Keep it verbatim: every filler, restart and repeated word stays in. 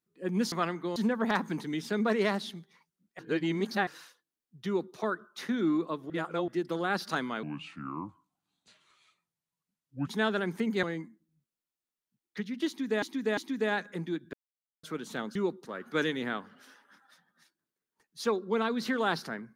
and this is what I'm going, this never happened to me. Somebody asked me, did he mean to do a part two of what I did the last time I was here? Which now that I'm thinking, could you just do that, do that, do that, and do it better? That's what it sounds do like. But anyhow, so when I was here last time,